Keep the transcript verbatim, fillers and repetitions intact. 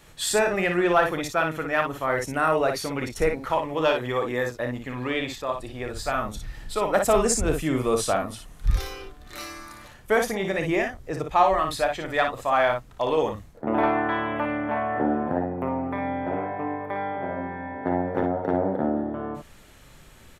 Certainly in real life, when you stand in front of the amplifier, it's now like somebody's taking cotton wool out of your ears and you can really start to hear the sounds. So let's have a listen to a few of those sounds. First thing you're going to hear is the power amp section of the amplifier alone.